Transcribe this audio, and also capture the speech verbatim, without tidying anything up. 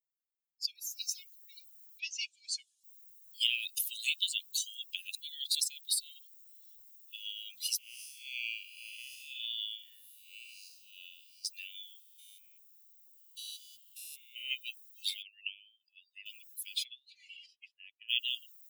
So is, is that pretty busy voiceover? Yeah, Philly doesn't call it Batman or it's just an episode. Um, he's now with Sean Renault, lead on The Professional. He's that guy now.